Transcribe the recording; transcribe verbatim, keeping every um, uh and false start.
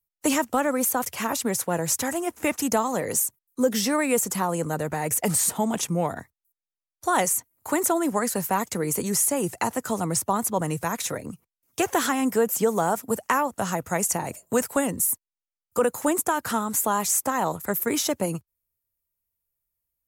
They have buttery soft cashmere sweaters starting at fifty dollars, luxurious Italian leather bags, and so much more. Plus, Quince only works with factories that use safe, ethical, and responsible manufacturing. Get the high-end goods you'll love without the high price tag with Quince. Go to quince.com slash style for free shipping